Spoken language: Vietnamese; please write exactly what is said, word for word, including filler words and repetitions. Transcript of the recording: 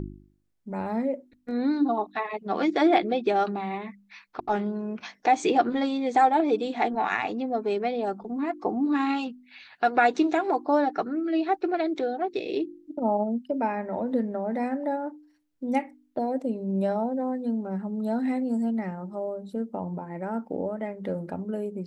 Đấy. Ừ, Hồ Khà nổi tới tận bây giờ mà. Còn ca sĩ Hẩm Ly thì sau đó thì đi hải ngoại nhưng mà về bây giờ cũng hát cũng hay. Ờ, bài Chim Trắng Mồ Côi là Cẩm Ly hát cho mấy anh trường đó chị. Đúng rồi, cái bài nổi đình nổi đám đó, nhắc tới thì nhớ đó nhưng mà không nhớ hát như thế nào thôi, chứ còn bài đó của Đan Trường Cẩm Ly thì